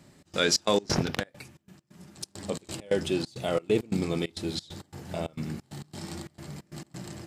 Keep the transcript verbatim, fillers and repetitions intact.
those holes in the back of the carriages are eleven millimeters um,